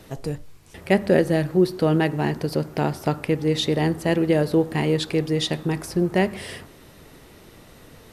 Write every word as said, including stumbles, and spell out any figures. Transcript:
kétezer-húsztól megváltozott a szakképzési rendszer, ugye az ó ká és képzések megszűntek,